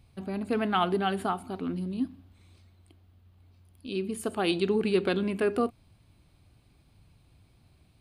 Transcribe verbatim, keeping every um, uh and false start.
Pan फिर मैं नाल दी नाल ही साफ़ कर लैंदी हुंदी हां। ये भी सफाई जरूरी है, पहले नहीं तो